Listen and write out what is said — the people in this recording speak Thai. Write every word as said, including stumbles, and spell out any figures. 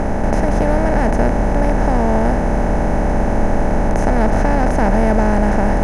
ฉันคิดว่ามันอาจจะไม่พอสำหรับค่ารักษาพยาบาลนะคะ